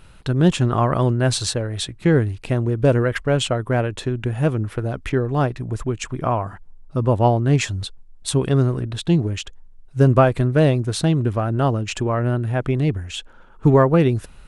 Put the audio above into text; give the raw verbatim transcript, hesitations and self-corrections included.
To mention our own necessary security, can we better express our gratitude to heaven for that pure light with which we are, above all nations, so eminently distinguished, than by conveying the same divine knowledge to our unhappy neighbors, who are waiting